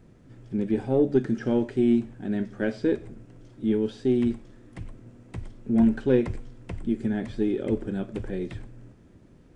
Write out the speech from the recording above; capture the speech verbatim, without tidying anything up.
And if you hold the control key and then press it, you will see one click you can actually open up the page.